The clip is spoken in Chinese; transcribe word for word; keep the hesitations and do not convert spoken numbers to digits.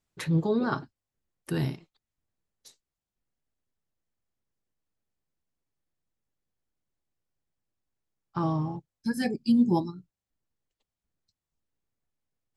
成功了。对，哦，他在英国吗？